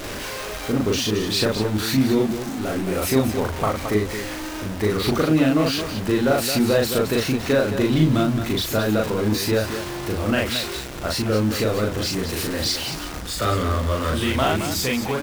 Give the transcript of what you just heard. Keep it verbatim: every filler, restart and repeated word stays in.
Bueno, pues eh, se ha producido la liberación por parte de los ucranianos de la ciudad estratégica de Liman, que está en la provincia de Donetsk. Así lo ha anunciado el presidente Zelensky. Liman se encuentra